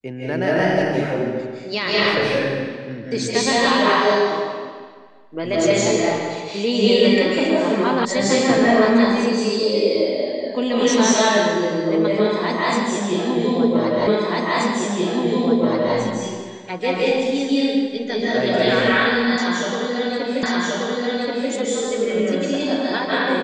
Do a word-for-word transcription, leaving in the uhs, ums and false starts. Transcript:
ان انا اقلل. يعني امم تشتغل على، بلاش القلق. ليه؟ لانك انت في مرحله شايفه انت لما تدي كل مشاعر قدامك وتعدي حاجات كتير انت ايوه، متغير ايوه. عنها عشان تقدر تفرش عشان تقدر تفرش الشغل اللي بتيجي ليها بعد